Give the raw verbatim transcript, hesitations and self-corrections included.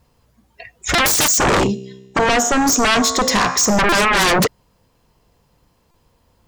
From Sicily, the Muslims launched attacks in the mainland